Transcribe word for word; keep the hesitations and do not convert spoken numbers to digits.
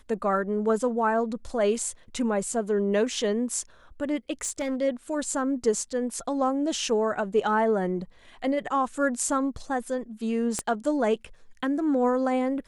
The garden was a wild place to my southern notions, but it extended for some distance along the shore of the island, and it offered some pleasant views of the lake and the moorland